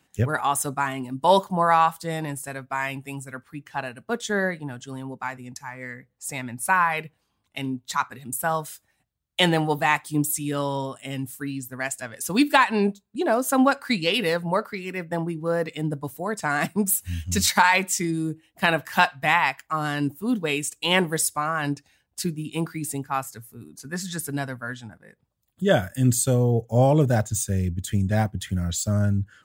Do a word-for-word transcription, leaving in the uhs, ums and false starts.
Yep. We're also buying in bulk more often instead of buying things that are pre-cut at a butcher. You know, Julian will buy the entire salmon side and chop it himself. And then we'll vacuum seal and freeze the rest of it. So we've gotten, you know, somewhat creative, more creative than we would in the before times mm-hmm. to try to kind of cut back on food waste and respond to the increasing cost of food. So this is just another version of it. Yeah. And so all of that to say between that, between our son